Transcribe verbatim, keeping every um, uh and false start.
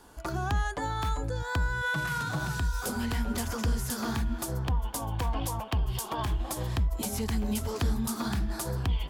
Kadaldı Көңілім тартылды саған Не істедің, не болды маған